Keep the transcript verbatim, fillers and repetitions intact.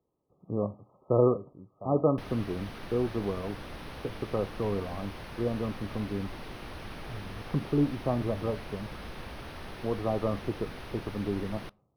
Yeah. So Ibanez comes in, builds the world, sets the first storyline. Rian Johnson comes in, completely changes that direction. What does Ibanez pick up, pick up and do in that?